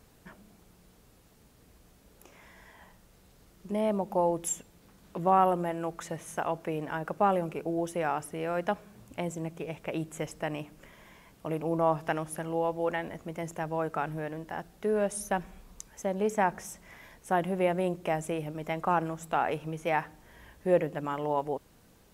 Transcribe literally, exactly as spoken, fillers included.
Neemo Coach-valmennuksessa opin aika paljonkin uusia asioita. Ensinnäkin ehkä itsestäni. Olin unohtanut sen luovuuden, että miten sitä voikaan hyödyntää työssä. Sen lisäksi sain hyviä vinkkejä siihen, miten kannustaa ihmisiä hyödyntämään luovuutta.